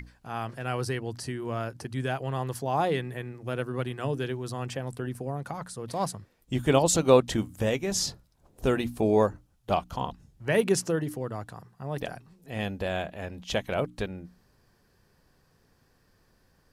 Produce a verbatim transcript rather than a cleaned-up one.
Um, and I was able to uh, to do that one on the fly and, and let everybody know that it was on Channel thirty-four on Cox. So it's awesome. You can also go to Vegas thirty-four dot com. Vegas thirty-four dot com. I like yeah. that. And uh, and check it out. And